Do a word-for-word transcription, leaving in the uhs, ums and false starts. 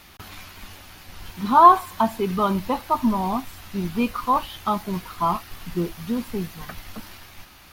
Grâce à ses bonnes performances, il décroche un contrat de deux saisons.